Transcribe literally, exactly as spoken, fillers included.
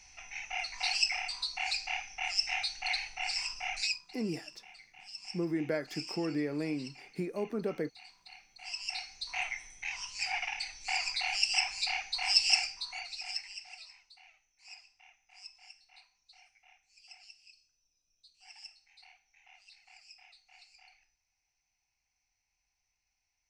And yet, moving back to Coeur d'Alene, he opened up a